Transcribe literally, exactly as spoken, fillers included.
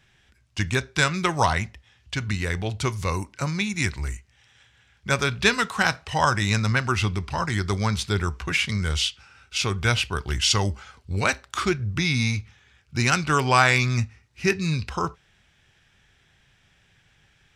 to get them the right to be able to vote immediately. Now, the Democrat Party and the members of the party are the ones that are pushing this so desperately. So what could be the underlying hidden purpose?